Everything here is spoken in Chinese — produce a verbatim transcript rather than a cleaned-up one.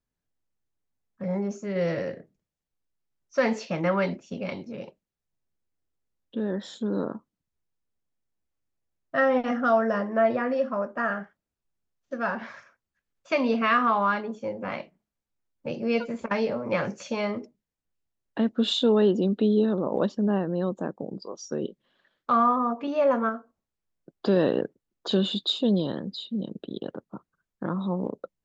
好像就是赚钱的问题，感觉。对，是的。哎呀，好难呐、压力好大，是吧？像你还好啊，你现在每个月至少有两千。哎，不是，我已经毕业了，我现在也没有在工作，所以哦，毕业了吗？对，就是去年去年毕业的吧。然后